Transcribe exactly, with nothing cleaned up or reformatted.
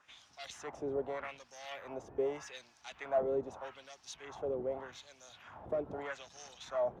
our sixes were getting on the ball in the space, and I think that really just opened up the space for the wingers and the front three as a whole. So